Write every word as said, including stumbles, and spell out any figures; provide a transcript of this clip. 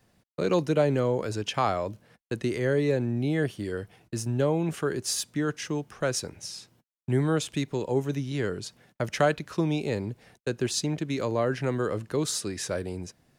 Little did I know as a child that the area near here is known for its spiritual presence. Numerous people over the years have tried to clue me in that there seem to be a large number of ghostly sightings